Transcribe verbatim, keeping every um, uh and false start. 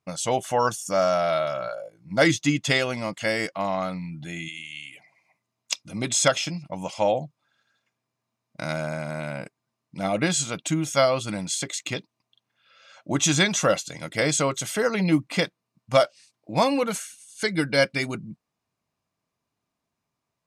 and so forth. Uh, nice detailing, okay, on the the midsection of the hull. Uh, now this is a two thousand six kit, which is interesting, okay? So it's a fairly new kit, but one would have figured that they would